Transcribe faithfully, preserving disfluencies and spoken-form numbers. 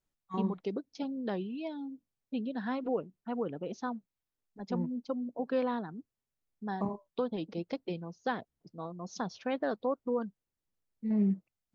Ờ. Thì một cái bức tranh đấy ờ, hình như là hai buổi hai buổi là vẽ xong, mà Ừ. trông trông ok la lắm. Mà Ờ. tôi thấy cái cách đấy nó giải nó nó xả stress rất là tốt luôn. Ừ.